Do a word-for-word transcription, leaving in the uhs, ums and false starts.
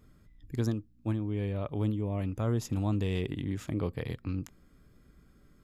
Because in when we are, when you are in Paris in one day, you think, okay, I'm